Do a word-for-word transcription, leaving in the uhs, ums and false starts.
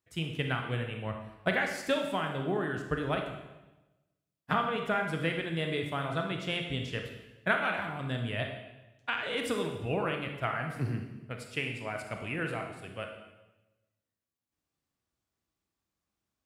team cannot win anymore. Like, I still find the Warriors pretty likable. How many times have they been in the N B A Finals? How many championships? And I'm not out on them yet. Uh, it's a little boring at times. Mm-hmm. That's changed the last couple of years, obviously, but